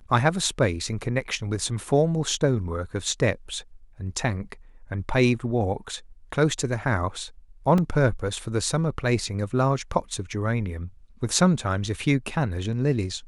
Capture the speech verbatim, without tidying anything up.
I have a space in connection with some formal stonework of steps and tank and paved walks close to the house, on purpose for the summer placing of large pots of geranium, with sometimes a few cannas and lilies.